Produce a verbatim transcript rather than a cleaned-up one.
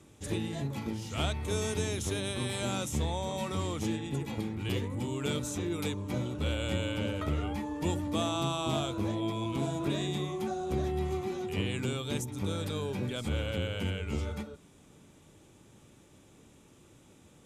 Chaque déchet a son logis, les couleurs sur les poubelles, pour pas qu'on oublie, et le reste de nos gamelles.